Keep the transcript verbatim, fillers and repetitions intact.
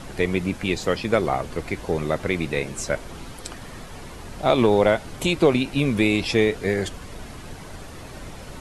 M D P e soci dall'altro, che con la previdenza. Allora, titoli invece eh,